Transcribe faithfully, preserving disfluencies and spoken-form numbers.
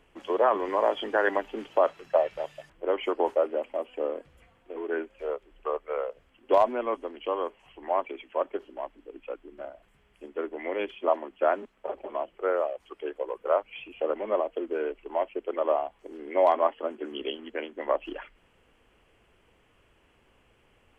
cultural, un oraș în care mă simt foarte tare. Vreau și eu cu ocazia asta să le urez tuturor doamnelor, domnișoarelor frumoase și foarte frumoase de aici din, din Târgu Mureș, la mulți ani, toată noastră, a trupei Holograf, și să rămână la fel de frumoase până la noua noastră întâlnire, indiferent când va fi ea.